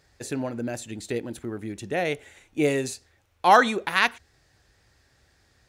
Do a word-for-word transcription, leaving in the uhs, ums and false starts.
this in one of the messaging statements we reviewed today, is are you actually